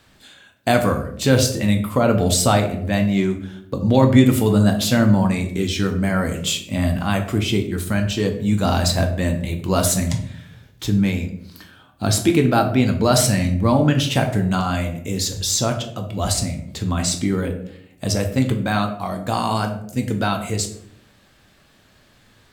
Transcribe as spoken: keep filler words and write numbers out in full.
ever. Just an incredible sight and venue. But more beautiful than that ceremony is your marriage. And I appreciate your friendship. You guys have been a blessing to me. Uh, speaking about being a blessing, Romans chapter nine is such a blessing to my spirit as I think about our God, think about his